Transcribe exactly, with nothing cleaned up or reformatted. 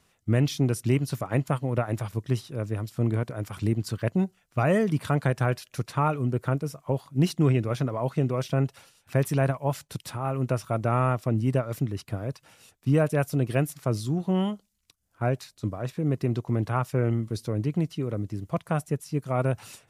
Menschen das Leben zu vereinfachen oder einfach wirklich, wir haben es vorhin gehört, einfach Leben zu retten, weil die Krankheit halt total unbekannt ist, auch nicht nur hier in Deutschland, aber auch hier in Deutschland fällt sie leider oft total unter das Radar von jeder Öffentlichkeit. Wir als Ärzte ohne Grenzen versuchen halt zum Beispiel mit dem Dokumentarfilm Restoring Dignity oder mit diesem Podcast jetzt hier gerade,